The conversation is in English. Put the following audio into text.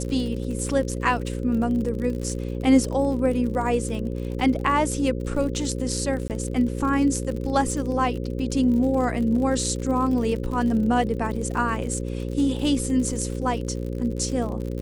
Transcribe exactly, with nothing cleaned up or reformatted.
speed, he slips out from among the roots and is already rising, and as he approaches the surface and finds the blessed light beating more and more strongly upon the mud about his eyes, he hastens his flight until,